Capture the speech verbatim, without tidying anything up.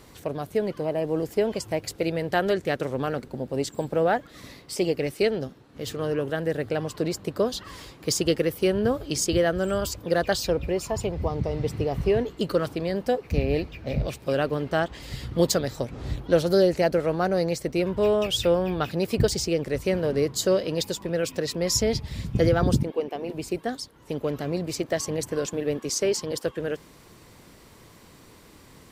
Formación y toda la evolución que está experimentando el Teatro Romano, que como podéis comprobar sigue creciendo. Es uno de los grandes reclamos turísticos que sigue creciendo y sigue dándonos gratas sorpresas en cuanto a investigación y conocimiento que él eh, os podrá contar mucho mejor. Los datos del Teatro Romano en este tiempo son magníficos y siguen creciendo. De hecho, en estos primeros tres meses ya llevamos cincuenta mil visitas, cincuenta mil visitas en este dos mil veintiséis, en estos primeros